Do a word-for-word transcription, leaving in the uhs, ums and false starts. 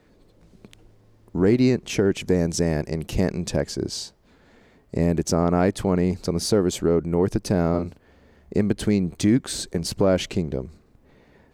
Radiant Church Van Zandt in Canton, Texas. And it's on I twenty. It's on the service road north of town, in between Dukes and Splash Kingdom.